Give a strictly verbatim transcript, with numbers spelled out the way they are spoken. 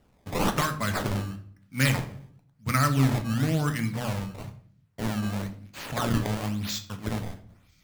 I'll start by saying, man, when I was more involved in like firearms arena,